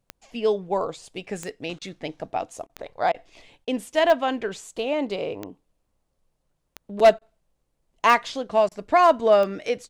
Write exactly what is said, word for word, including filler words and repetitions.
feel worse because it made you think about something, right? Instead of understanding what actually caused the problem, it's